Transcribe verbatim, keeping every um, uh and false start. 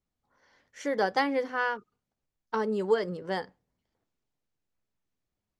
是的，但是他啊，你问你问。